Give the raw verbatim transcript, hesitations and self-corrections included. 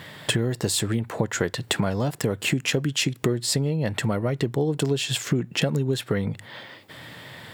To earth, a serene portrait. To my left, there are cute chubby-cheeked birds singing, and to my right, a bowl of delicious fruit gently whispering,